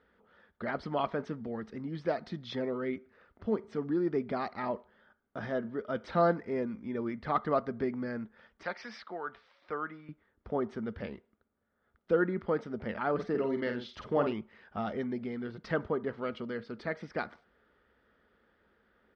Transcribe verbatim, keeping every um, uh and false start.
grab some offensive boards, and use that to generate points. So really they got out ahead a ton, and, you know, we talked about the big men. Texas scored thirty points in the paint. thirty points in the paint. Iowa State only managed twenty uh, in the game. There's a ten-point differential there. So Texas got